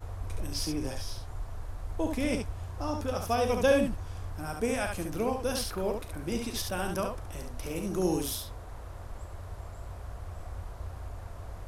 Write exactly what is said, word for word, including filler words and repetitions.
and see this. Okay, I'll put a fiver down, and I bet I can drop this cork and make it stand up in ten goes.